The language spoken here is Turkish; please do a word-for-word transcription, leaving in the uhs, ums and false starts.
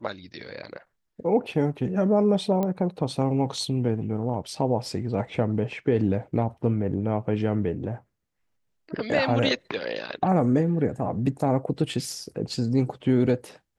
Bel gidiyor yani. Okey okey. Ya ben mesela alakalı tasarım o kısmını belirliyorum abi. Sabah sekiz akşam beş belli. Ne yaptım belli. Ne yapacağım belli. Ya hani Memuriyet diyor yani. ana memuriyet abi. Bir tane kutu çiz. e, Çizdiğin kutuyu üret.